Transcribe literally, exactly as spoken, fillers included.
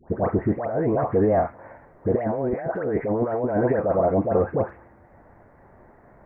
de participar, y no, sería, sería muy grato y con una buena anécdota para contar después.